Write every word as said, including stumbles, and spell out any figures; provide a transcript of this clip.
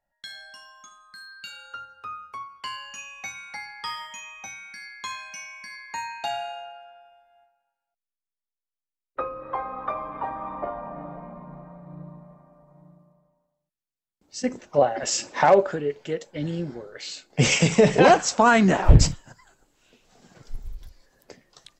Sixth class, how could it get any worse? Let's find out.